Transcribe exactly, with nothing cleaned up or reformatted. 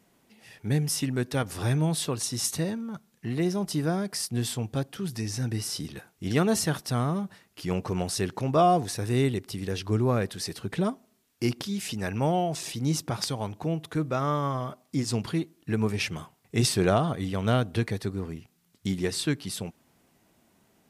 Même s'ils me tapent vraiment sur le système, les antivax ne sont pas tous des imbéciles. Il y en a certains qui ont commencé le combat, vous savez, les petits villages gaulois et tous ces trucs-là, et qui finalement finissent par se rendre compte que ben ils ont pris le mauvais chemin. Et ceux-là, il y en a deux catégories. Il y a ceux qui sont